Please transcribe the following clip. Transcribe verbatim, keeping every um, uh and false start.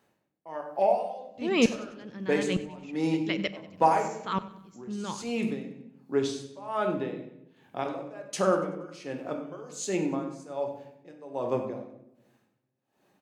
are all determined based on me like the Bible sound is receiving, not. responding. I love that term, immersion, immersing myself in the love of God.